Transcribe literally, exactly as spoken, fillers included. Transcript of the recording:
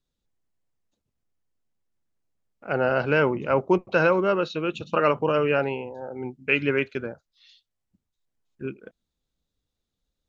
انا اهلاوي، او كنت اهلاوي بقى، بس ما بقتش اتفرج على كوره قوي يعني، من بعيد لبعيد كده يعني.